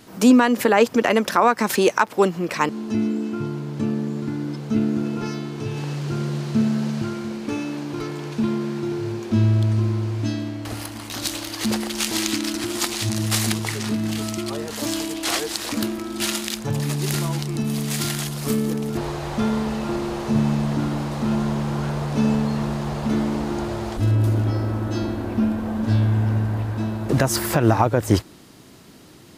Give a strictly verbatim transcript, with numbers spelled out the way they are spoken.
die man vielleicht mit einem Trauercafé abrunden kann. Das verlagert sich.